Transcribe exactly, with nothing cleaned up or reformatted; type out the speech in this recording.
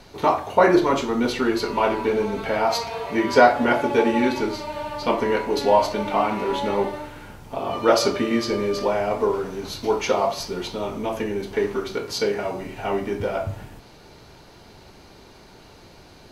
It's not quite as much of a mystery as it might have been in the past. The exact method that he used is something that was lost in time. There's no uh, recipes in his lab or in his workshops. There's no, nothing in his papers that say how, we, how he did that.